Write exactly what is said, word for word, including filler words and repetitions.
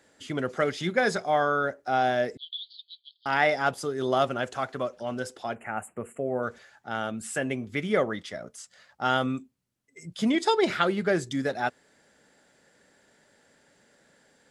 Human Approach. You guys are, uh, I absolutely love, and I've talked about on this podcast before, um, sending video reach outs. Um, can you tell me how you guys do that at